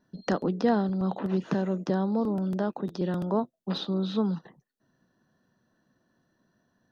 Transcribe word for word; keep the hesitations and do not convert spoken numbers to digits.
uhita ujyanwa ku bitaro bya Murunda kugira ngo usuzumwe